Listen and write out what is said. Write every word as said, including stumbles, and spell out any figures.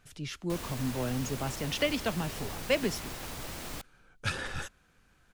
auf die Spur kommen wollen. Sebastian, stell dich doch mal vor. Wer bist du?